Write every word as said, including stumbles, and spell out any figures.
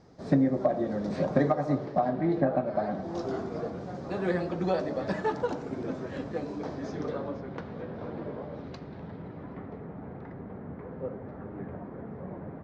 Seni rupa di Indonesia. Terima kasih Pak Andri, saya tanda tangan. Dan yang kedua nih Pak. Yang isi pertama.